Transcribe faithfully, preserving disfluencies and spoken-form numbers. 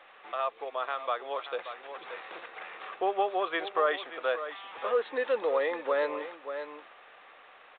I have brought my handbag and watch this. What, what was the inspiration for this? Well, isn't it annoying when when